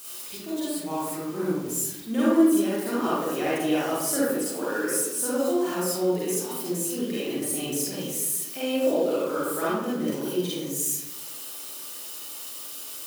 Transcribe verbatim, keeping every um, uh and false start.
People just walk through rooms. No one's yet come up with the idea of servants' quarters, so the whole household is often sleeping in the same space, a holdover from the Middle Ages.